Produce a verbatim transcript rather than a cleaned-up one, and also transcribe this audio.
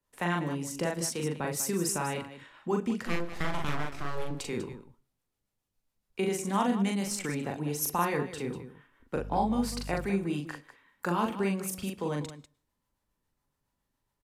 families devastated by suicide would become our calling too. It is not a ministry that we aspire to, but almost every week, God brings people into